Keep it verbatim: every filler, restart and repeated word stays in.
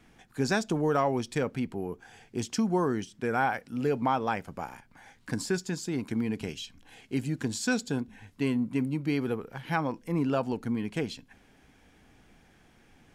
Because that's the word I always tell people. It's two words that I live my life by: consistency and communication. If you're consistent, then, then you'll be able to handle any level of communication.